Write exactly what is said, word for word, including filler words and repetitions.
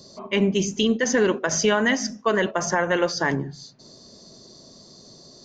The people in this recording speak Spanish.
en distintas agrupaciones con el pasar de los años.